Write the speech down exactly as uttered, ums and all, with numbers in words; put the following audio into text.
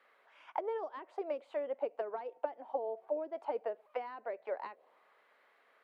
And then it'll actually make sure to pick the right buttonhole for the type of fabric you're actually